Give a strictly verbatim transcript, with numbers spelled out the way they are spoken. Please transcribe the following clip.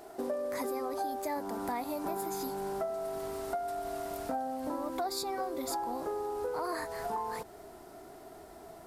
風邪をひいちゃうと大変ですし。私なんですか？あ、はい。